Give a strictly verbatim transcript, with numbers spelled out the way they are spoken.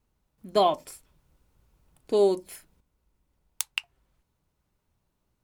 dot, tot.